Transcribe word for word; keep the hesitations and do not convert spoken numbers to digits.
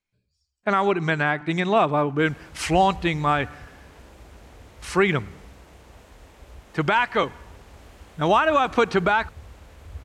And I would have been acting in love. I would have been flaunting my freedom. Tobacco. Now, why do I put tobacco?